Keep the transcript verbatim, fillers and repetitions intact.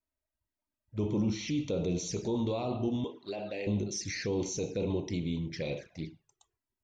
Dopo l'uscita del secondo album la band si sciolse per motivi incerti.